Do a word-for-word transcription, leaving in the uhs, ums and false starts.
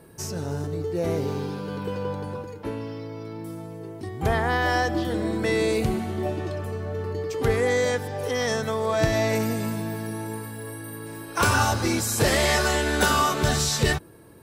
Sunny day. Imagine me drifting away. I'll be sailing on the ship.